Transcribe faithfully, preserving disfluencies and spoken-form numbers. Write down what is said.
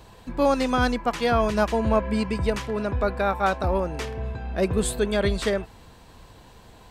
po ni Manny Pacquiao na kung mabibigyan po ng pagkakataon ay gusto niya rin siyempre